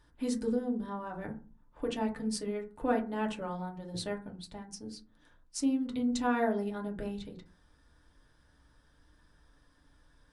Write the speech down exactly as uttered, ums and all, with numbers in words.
His gloom, however, which I considered quite natural under the circumstances, seemed entirely unabated.